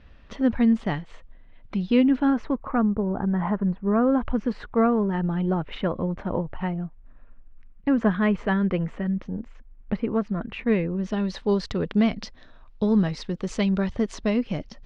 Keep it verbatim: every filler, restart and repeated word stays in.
To the princess: the universe will crumble and the heavens roll up as a scroll ere my love shall alter or pale. It was a high-sounding sentence, but it was not true, as I was forced to admit, almost with the same breath that spoke it.